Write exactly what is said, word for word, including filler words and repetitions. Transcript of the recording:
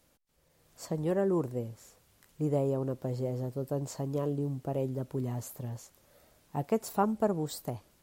Senyora Lourdes —li deia una pagesa, tot ensenyant-li un parell de pollastres—, aquests fan per vostè.